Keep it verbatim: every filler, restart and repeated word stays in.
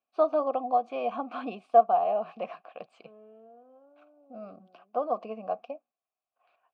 없어서 그런 거지 한번 있어 봐요. 내가 그러지. 음. 음. 너는 어떻게 생각해?